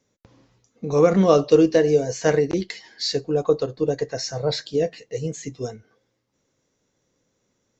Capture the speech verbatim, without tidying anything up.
Gobernu autoritarioa ezarririk, sekulako torturak eta sarraskiak egin zituen.